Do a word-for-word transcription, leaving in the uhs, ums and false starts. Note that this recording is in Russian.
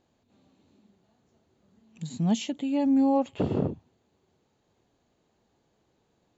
значит я мертв